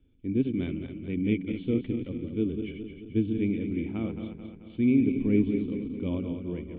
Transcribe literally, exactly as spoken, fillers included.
In this manner, they make a circuit of the village, visiting every house, singing the praises of the God of rain.